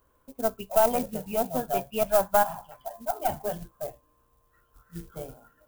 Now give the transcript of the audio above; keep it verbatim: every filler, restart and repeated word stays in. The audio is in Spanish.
Tropicales lluviosos de tierras bajas. No me acuerdo. Dice...